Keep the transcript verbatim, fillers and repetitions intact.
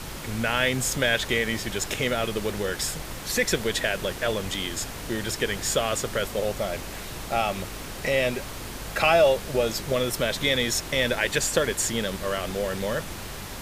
nine Smash Gandies who just came out of the woodworks, six of which had like L M Gs. We were just getting saw suppressed the whole time. Um, and Kyle was one of the Smash Gandies, and I just started seeing him around more and more.